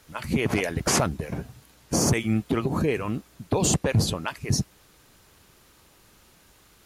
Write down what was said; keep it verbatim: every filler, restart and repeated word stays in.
En el personaje de Alexander se introdujeron dos personajes